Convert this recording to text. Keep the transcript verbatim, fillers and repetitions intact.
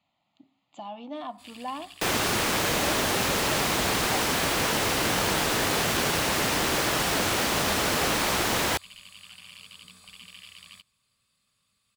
Zarina Abdullah.